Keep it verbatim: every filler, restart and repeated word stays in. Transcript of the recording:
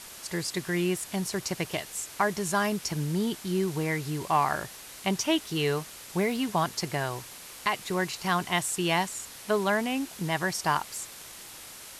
Master's degrees and certificates are designed to meet you where you are and take you where you want to go. At Georgetown S C S, the learning never stops.